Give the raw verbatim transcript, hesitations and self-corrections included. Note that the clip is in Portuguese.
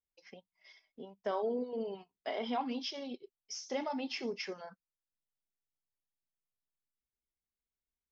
enfim. Então, é realmente extremamente útil, né?